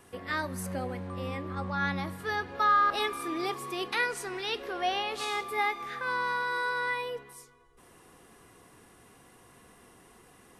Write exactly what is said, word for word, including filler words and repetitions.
I was going in. I wanted football and some lipstick and some licorice and a kite.